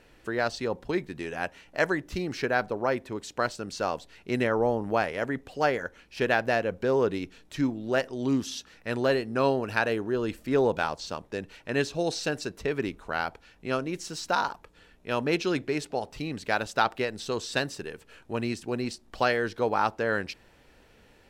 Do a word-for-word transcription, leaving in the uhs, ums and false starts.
for Yasiel Puig to do that. Every team should have the right to express themselves in their own way. Every player should have that ability to let loose and let it known how they really feel about something. And this whole sensitivity crap, you know, needs to stop. You know, Major League Baseball teams got to stop getting so sensitive when these when these players go out there and